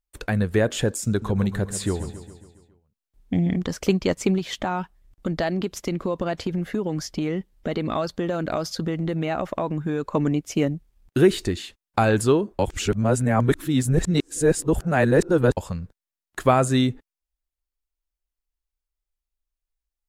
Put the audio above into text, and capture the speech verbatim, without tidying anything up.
eine wertschätzende Kommunikation. Das klingt ja ziemlich starr. Und dann gibt es den kooperativen Führungsstil, bei dem Ausbilder und Auszubildende mehr auf Augenhöhe kommunizieren. Richtig. Also, auch quasi